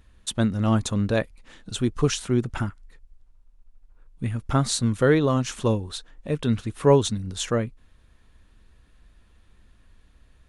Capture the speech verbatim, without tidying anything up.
spent the night on deck as we pushed through the pack. We have passed some very large floes, evidently frozen in the strait.